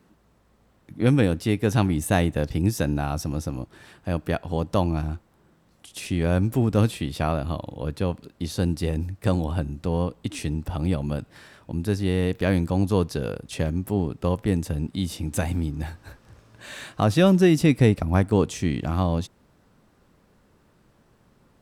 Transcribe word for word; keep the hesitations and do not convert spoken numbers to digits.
原本有接歌唱比赛的评审啊，什么什么，还有表活动啊，全部都取消了哈。我就一瞬间跟我很多一群朋友们，我们这些表演工作者全部都变成疫情灾民了。好，希望这一切可以赶快过去，然后